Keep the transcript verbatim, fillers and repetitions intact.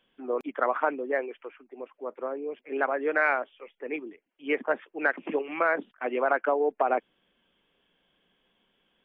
y trabajando ya en estos últimos cuatro años en la Bayona sostenible. Y esta es una acción más a llevar a cabo para